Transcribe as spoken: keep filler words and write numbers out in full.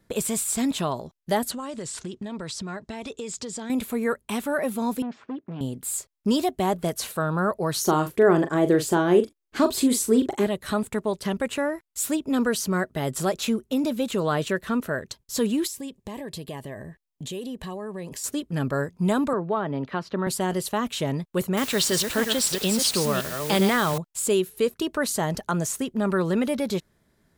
is essential. That's why the Sleep Number Smart Bed is designed for your ever-evolving sleep needs. Need a bed that's firmer or softer on either side? Helps you sleep at a comfortable temperature? Sleep Number Smart Beds let you individualize your comfort, so you sleep better together. J D Power ranks Sleep Number number one in customer satisfaction with mattresses purchased in-store. And now, save fifty percent on the Sleep Number limited edition.